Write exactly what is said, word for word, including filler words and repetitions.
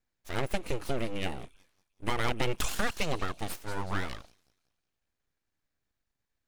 I think including you, but I've been talking about this for a while.